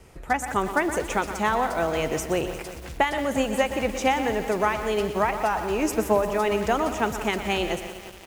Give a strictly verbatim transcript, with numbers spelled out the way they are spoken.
Press conference at Trump Tower earlier this week. Bannon was the executive chairman of the right-leaning Breitbart News before joining Donald Trump's campaign as